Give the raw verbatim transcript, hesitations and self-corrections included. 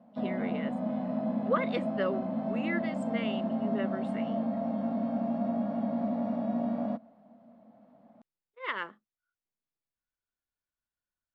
Curious. What is the weirdest name you've ever seen? Yeah.